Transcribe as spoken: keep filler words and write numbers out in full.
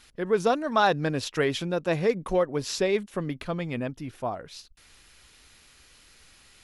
It was under my administration that the Hague Court was saved from becoming an empty farce.